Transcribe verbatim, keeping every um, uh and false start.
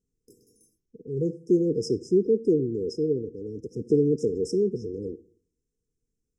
あれってなんかそう、中華圏もそうなのかなって勝手に思ってたけど、そういうことじゃない。